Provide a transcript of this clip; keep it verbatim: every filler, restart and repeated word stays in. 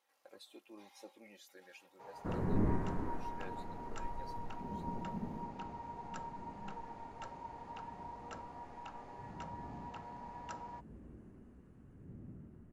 Растет уровень сотрудничества между двумя странами, расширяются направления сотрудничества.